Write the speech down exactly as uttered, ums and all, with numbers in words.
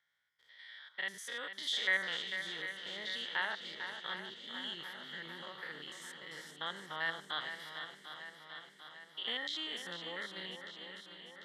And so to share my view of Candy Abbey on the eve of her new book release is Nonviolent Life. Angie is an award-winning